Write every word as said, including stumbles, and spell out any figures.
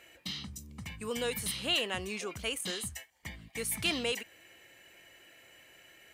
You will notice hair in unusual places. Your skin may be